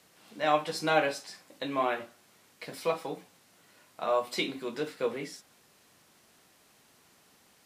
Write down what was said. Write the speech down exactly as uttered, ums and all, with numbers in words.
Now I've just noticed in my kerfluffle of technical difficulties